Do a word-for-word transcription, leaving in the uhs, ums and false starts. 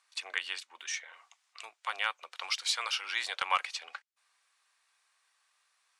маркетинга есть будущее. Ну, понятно, потому что вся наша жизнь – это маркетинг.